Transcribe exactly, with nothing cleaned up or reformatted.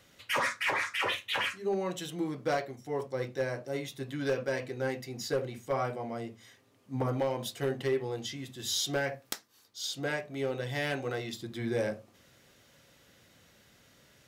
You don't want to just move it back and forth like that. I used to do that back in nineteen seventy-five on my my mom's turntable, and she used to smack smack me on the hand when I used to do that.